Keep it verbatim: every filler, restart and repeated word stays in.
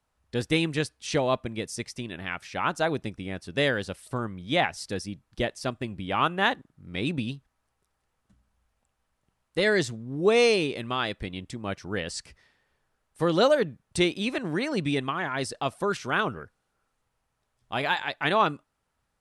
Does Dame just show up and get sixteen and a half shots? I would think the answer there is a firm yes. Does he get something beyond that? Maybe. There is way, in my opinion, too much risk for Lillard to even really be, in my eyes, a first rounder. Like I, I know I'm